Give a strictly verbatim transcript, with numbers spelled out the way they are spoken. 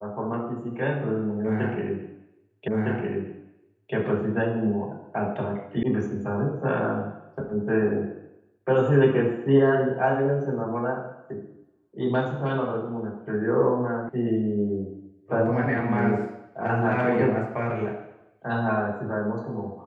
la forma física, entonces imagínate Ajá. que que no sé, que que pues sí sea como atractivo, pues sí, ¿sabes? O sea, realmente pero sí, de que sí al alguien se enamora, sí. Y más si saben hablar como nuestro idioma y De una sabemos manera como más más ajá, como sabia, que más parla. ajá, si sabemos como